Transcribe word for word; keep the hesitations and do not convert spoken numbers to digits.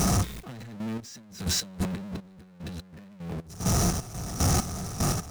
I had no sense of self and didn't believe that I deserved anything.